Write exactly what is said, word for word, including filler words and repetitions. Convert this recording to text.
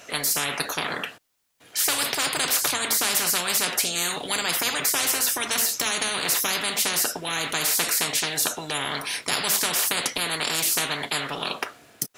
inside the card. So with Pop-It-Up's card size is always up to you. One of my favorite sizes for this die dough is five inches wide by six inches long. That will still fit in an A seven envelope.